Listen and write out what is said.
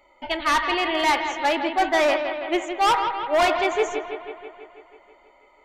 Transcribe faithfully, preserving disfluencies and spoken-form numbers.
I can happily relax. Why? Because the risk of O H S is